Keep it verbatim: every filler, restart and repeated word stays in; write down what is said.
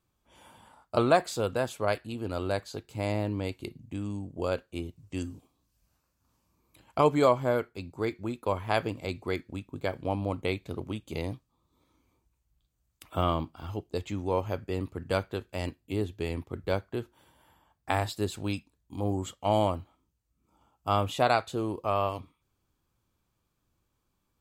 Alexa, that's right, even Alexa can make it do what it do. I hope you all had a great week or having a great week. We got one more day to the weekend. Um, I hope that you all have been productive and is being productive as this week moves on. Um, shout out to uh,